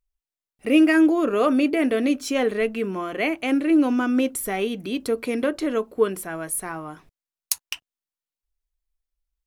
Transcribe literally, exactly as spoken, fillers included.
Ring anguro midendo ni chielre gi more en ring'o mamit saidi to kendo tero kuon sawasawa.